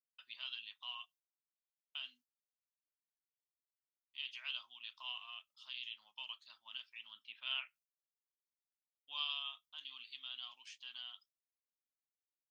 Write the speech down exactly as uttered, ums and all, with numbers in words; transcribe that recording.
في هذا اللقاء أن يجعله لقاء خير وبركة ونفع وانتفاع، وأن يلهمنا رشدنا